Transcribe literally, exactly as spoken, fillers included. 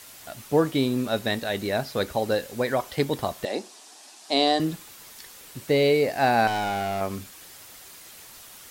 board game event idea, so I called it White Rock Tabletop Day. And they um,